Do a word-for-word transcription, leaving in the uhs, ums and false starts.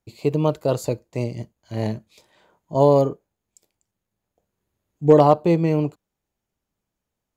खिदमत कर सकते हैं और बुढ़ापे में उन